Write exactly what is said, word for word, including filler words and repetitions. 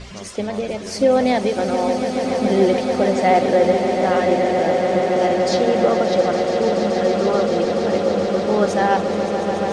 Il sistema di reazione avevano delle piccole serre verticali per il cibo, facevano il turno tra di loro, quindi per fare qualche cosa.